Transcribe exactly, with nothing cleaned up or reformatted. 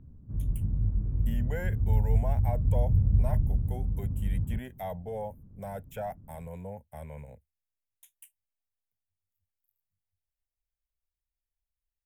Igbe oroma atọ n'akụkụ okirikiri abụọ na-acha anụnụ anụnụ.